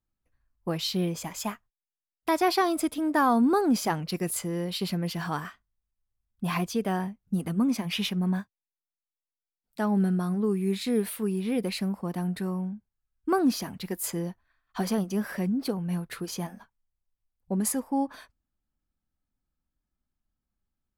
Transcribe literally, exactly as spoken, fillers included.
我是小夏。大家上一次听到梦想这个词是什么时候啊？你还记得你的梦想是什么吗？当我们忙碌于日复一日的生活当中，梦想这个词好像已经很久没有出现了。我们似乎